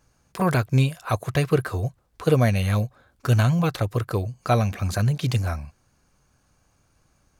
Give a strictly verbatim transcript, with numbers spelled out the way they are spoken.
प्रडाक्टनि आखुथायफोरखौ फोरमायनायाव गोनां बाथ्राफोरखौ गालांफ्लांजानो गिदों आं।